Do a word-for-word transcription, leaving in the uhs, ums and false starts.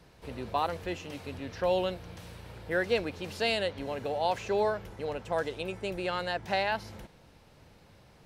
You can do bottom fishing, you can do trolling. Here again, we keep saying it, you want to go offshore, you want to target anything beyond that pass.